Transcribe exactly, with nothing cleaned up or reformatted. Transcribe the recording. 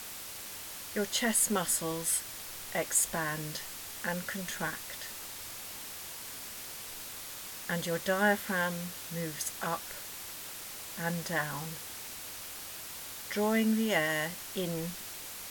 Your chest muscles expand and contract, and your diaphragm moves up and down, drawing the air in